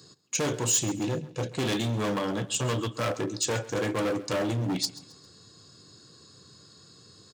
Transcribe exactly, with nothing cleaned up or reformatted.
Ciò è possibile perché le lingue umane sono dotate di certe regolarità linguistiche.